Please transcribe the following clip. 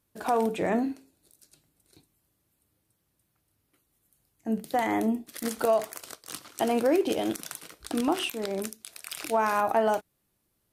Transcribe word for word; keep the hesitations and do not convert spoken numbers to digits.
cauldron. And then we've got an ingredient, a mushroom. Wow, I love it.